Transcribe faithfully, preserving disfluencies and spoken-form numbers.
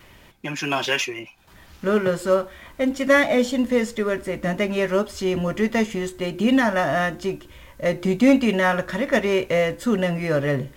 Yamshuna Shashui. Lolo so, and China Asian Festival said that they Robsi, Modrita shoes, they dinner, Jig, Tudun dinner, Karikari, Tsunang Yorel.